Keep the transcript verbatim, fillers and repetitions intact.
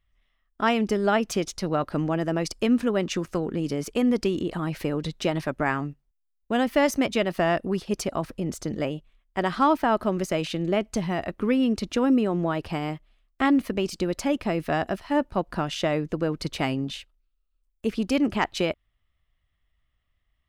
I am delighted to welcome one of the most influential thought leaders in the D E I field, Jennifer Brown. When I first met Jennifer, we hit it off instantly, and a half-hour conversation led to her agreeing to join me on Why Care and for me to do a takeover of her podcast show, The Will to Change. If you didn't catch it,